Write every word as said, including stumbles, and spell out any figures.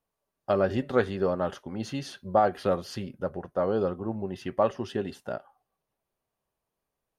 Elegit regidor en els comicis, va exercir de portaveu del grup municipal socialista.